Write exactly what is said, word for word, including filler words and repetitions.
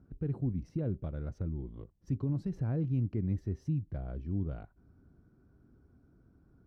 perjudicial para la salud. Si conoces a alguien que necesita ayuda,